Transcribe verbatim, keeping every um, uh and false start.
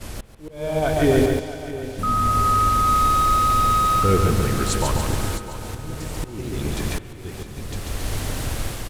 Where is Perfectly responsible.